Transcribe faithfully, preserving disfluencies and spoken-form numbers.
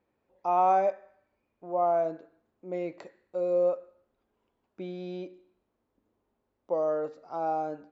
I would make a pea purse and